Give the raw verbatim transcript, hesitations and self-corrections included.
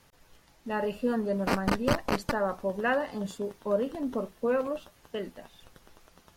La región de Normandía estaba poblada en su origen por pueblos celtas.